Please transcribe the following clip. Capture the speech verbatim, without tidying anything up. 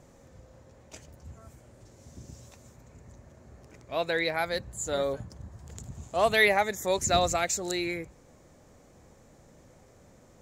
Well, there you have it. So, well, there you have it, folks. That was actually